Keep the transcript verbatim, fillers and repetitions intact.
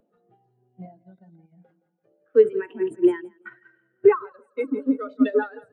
Ja, sogar mehr. Cool, Sie mal kennenzulernen. Ja, das geht nicht so schneller als